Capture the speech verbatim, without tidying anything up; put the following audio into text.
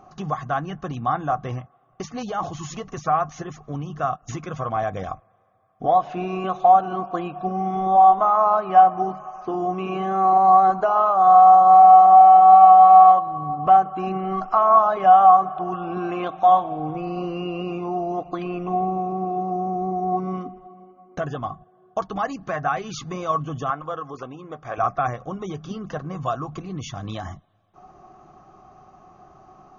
की वहदानियत पर ईमान लाते हैं, इसलिए यहाँ खुसूसियत के साथ सिर्फ उन्हीं का जिक्र फरमाया गया। वफ़ी ख़ल्क़िकुम वमा यबुस्सु मिन दाब्बतिन आयातुल लिक़ौमिन यूक़िनून। तर्जमा, और तुम्हारी पैदाइश में और जो जानवर वो जमीन में फैलाता है उनमें यकीन करने वालों के लिए निशानियां हैं।